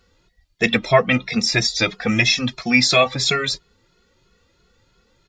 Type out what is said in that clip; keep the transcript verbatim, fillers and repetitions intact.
The department consists of commissioned police officers